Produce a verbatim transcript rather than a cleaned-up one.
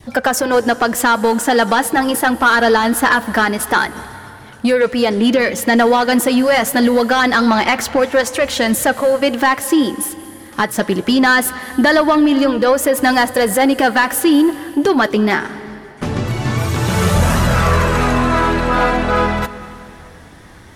Kakasunod na pagsabog sa labas ng isang paaralan sa Afghanistan. European leaders nanawagan sa U S na luwagan ang mga export restrictions sa COVID vaccines. At sa Pilipinas, dalawang milyong doses ng AstraZeneca vaccine dumating na.